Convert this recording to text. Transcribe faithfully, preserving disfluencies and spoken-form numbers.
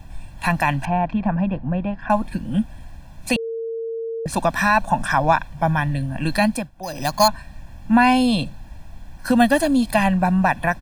ทางการแพทย์ที่ทำให้เด็กไม่ได้เข้าถึงสิ่งสุขภาพของเขาอะประมาณนึงหรือการเจ็บป่วยแล้วก็ไม่คือมันก็จะมีการบำบัดรัก